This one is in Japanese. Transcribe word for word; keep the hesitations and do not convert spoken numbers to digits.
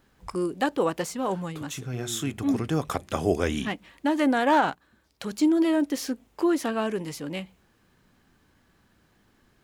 だと私は思います。土地が安いところでは買った方がいい、うんはい、なぜなら土地の値段ってすっごい差があるんですよね。